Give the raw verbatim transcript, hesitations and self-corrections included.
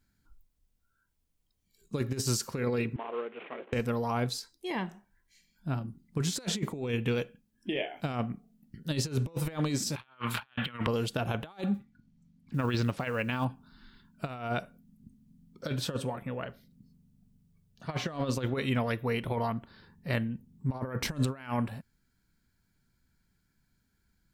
like this is clearly Madara just trying to save their lives. Yeah. Um, which is actually a cool way to do it. Yeah. Um, and he says both families have had younger brothers that have died. No reason to fight right now. Uh, and starts walking away. Hashirama's like, wait, you know, like, wait, hold on. And Madara turns around